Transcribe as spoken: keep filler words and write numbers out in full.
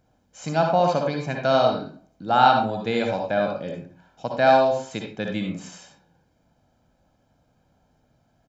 Singapore Shopping Centre, La Mode Hotel and Hotel Citadines.